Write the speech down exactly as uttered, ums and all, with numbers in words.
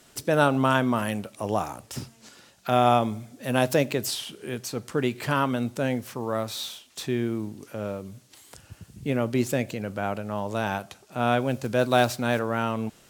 It's been on my mind a lot. Um, and I think it's it's a pretty common thing for us to, um, you know, be thinking about and all that. Uh, I went to bed last night around